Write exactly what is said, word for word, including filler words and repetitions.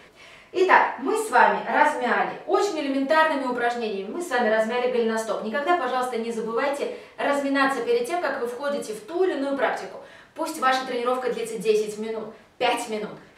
Итак, мы с вами размяли очень элементарными упражнениями. Мы с вами размяли голеностоп. Никогда, пожалуйста, не забывайте разминаться перед тем, как вы входите в ту или иную практику. Пусть ваша тренировка длится десять минут, пять минут,